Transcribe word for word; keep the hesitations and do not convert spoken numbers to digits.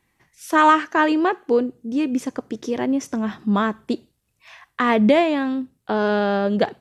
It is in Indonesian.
Salah kalimat pun dia bisa kepikirannya setengah mati. Ada yang nggak uh,